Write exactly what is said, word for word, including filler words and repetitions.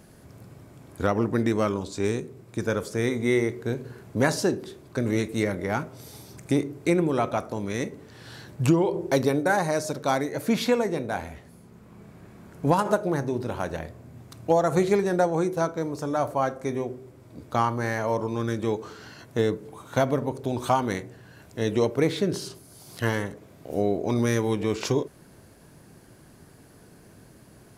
रावलपिंडी वालों से की तरफ से ये एक मैसेज कन्वे किया गया कि इन मुलाकातों में जो एजेंडा है, सरकारी ऑफिशियल एजेंडा है, वहाँ तक महदूद रहा जाए। और ऑफिशियल एजेंडा वही था कि मुसल्लह अफवाज के जो काम है और उन्होंने जो खैबर पख्तूनख्वा में जो ऑपरेशंस हैं उनमें वो जो शो